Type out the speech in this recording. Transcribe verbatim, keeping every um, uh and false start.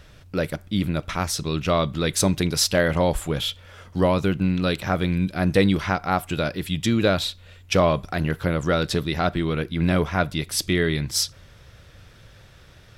like a, even a passable job, like something to start off with, rather than like having, and then you have, after that, if you do that job and you're kind of relatively happy with it, you now have the experience